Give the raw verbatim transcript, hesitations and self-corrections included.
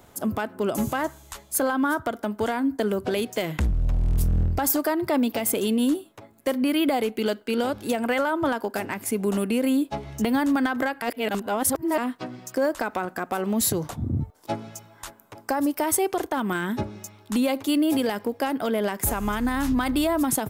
empat puluh empat selama pertempuran Teluk Leyte. Pasukan kamikaze ini terdiri dari pilot-pilot yang rela melakukan aksi bunuh diri dengan menabrak kaki pesawat ke kapal-kapal musuh. Kamikaze pertama diyakini dilakukan oleh Laksamana Madya Masa